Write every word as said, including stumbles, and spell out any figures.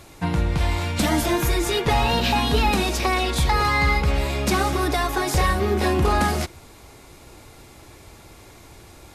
嘲笑自己被黑夜拆穿，找不到方向灯光。